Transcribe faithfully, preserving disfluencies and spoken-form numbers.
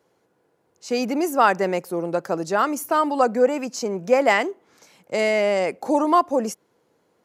şehidimiz var demek zorunda kalacağım. İstanbul'a görev için gelen e, koruma polisi